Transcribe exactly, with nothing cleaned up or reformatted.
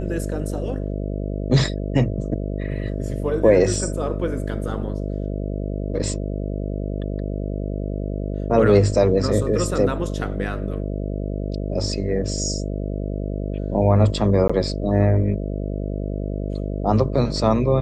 descansador. Y si fuera el pues, día descansador, pues descansamos. Pues. Tal bueno, vez, tal vez. Nosotros este, andamos chambeando. Así es. Como buenos chambeadores. Eh, ando pensando